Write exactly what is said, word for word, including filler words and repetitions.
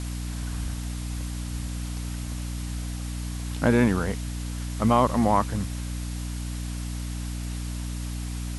At any rate, I'm out, I'm walking.